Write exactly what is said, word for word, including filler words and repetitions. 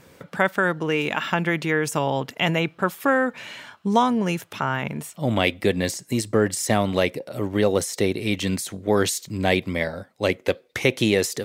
preferably one hundred years old, and they prefer longleaf pines. Oh my goodness, these birds sound like a real estate agent's worst nightmare, like the pickiest